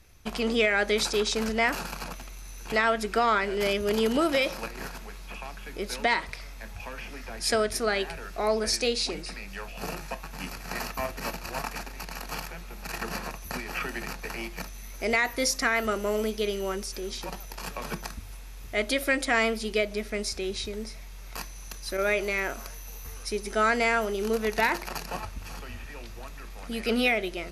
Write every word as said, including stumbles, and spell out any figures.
You can hear other stations now. Now it's gone, and then when you move it, it's back. So it's like all the stations. And at this time, I'm only getting one station. At different times, you get different stations. So right now, see, it's gone now. When you move it back, you can hear it again.